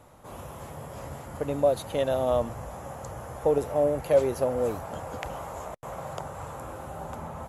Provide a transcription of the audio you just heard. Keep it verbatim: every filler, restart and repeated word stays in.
pretty much can um, hold his own, carry his own weight.